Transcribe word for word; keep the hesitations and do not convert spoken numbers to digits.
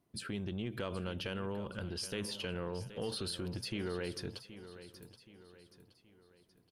between the new Governor-General and the States-General also soon deteriorated.